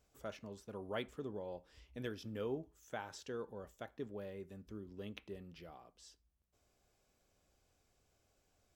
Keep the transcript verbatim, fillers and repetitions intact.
professionals that are right for the role, and there's no faster or effective way than through LinkedIn Jobs.